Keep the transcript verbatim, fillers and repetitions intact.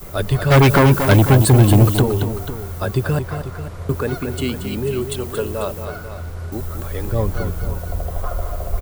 అధికారికం కనిపించని లింక్తో అధికారిక కనిపించే ఈమెయిల్ వచ్చినప్పుడల్లా భయంగా ఉంటుంది.